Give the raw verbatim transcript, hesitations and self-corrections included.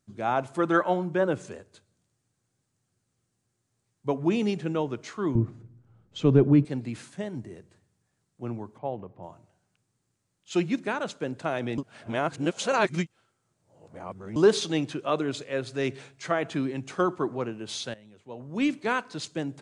God for their own benefit. But we need to know the truth so that we can defend it when we're called upon. So you've got to spend time in listening to others as they try to interpret what it is saying as well. We've got to spend